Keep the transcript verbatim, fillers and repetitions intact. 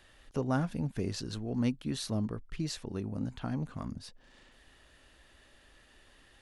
The laughing faces will make you slumber peacefully when the time comes.